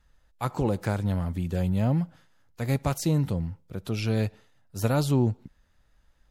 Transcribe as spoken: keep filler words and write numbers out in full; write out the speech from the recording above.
ako lekárňam a výdajňam, tak aj pacientom, pretože zrazu